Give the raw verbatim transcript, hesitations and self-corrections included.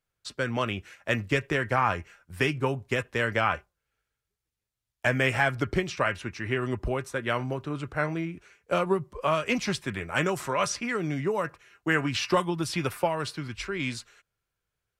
spend money and get their guy, they go get their guy. And they have the pinstripes, which you're hearing reports that Yamamoto is apparently uh, uh, interested in. I know for us here in New York, where we struggle to see the forest through the trees,